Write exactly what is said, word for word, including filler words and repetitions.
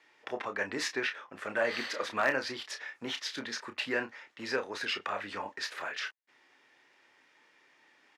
propagandistisch und von daher gibt es aus meiner Sicht nichts zu diskutieren. Dieser russische Pavillon ist falsch.